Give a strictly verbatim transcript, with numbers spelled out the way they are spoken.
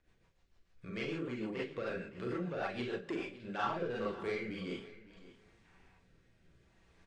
மேவி உடைப்பதன் விரும்ப அகிலத்தே நாரதனொரு வேள்வியை